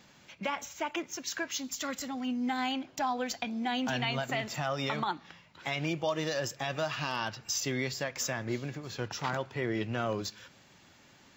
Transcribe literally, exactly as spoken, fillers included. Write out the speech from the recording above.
That second subscription starts at only nine dollars and ninety-nine cents and let me tell you, a month. Anybody that has ever had SiriusXM, even if it was for a trial period, knows